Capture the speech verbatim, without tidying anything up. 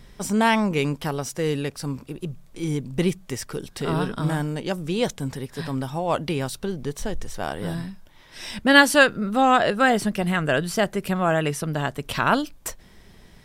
Alltså nanging kallas det liksom i, i brittisk kultur. Ja, ja. Men jag vet inte riktigt om det har, det har spridit sig till Sverige. Nej. Men alltså, vad, vad är det som kan hända då? Du säger att det kan vara liksom det här att det är kallt.